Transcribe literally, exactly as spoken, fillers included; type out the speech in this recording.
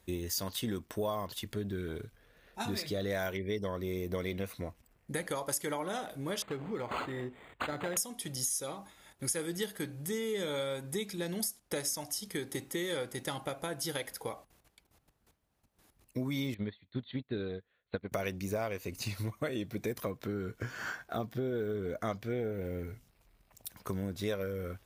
j'ai senti le poids un petit peu de, ah, de ouais. ce qui allait arriver dans les, dans les neuf mois. D'accord, parce que alors là, moi je t'avoue, alors c'est, c'est intéressant que tu dises ça. Donc ça veut dire que dès, euh, dès que l'annonce, t'as senti que t'étais, euh, t'étais un papa direct, quoi. Oui, je me suis tout de suite. Euh, ça peut paraître bizarre, effectivement, et peut-être un peu, un peu, un peu, euh, comment dire, euh,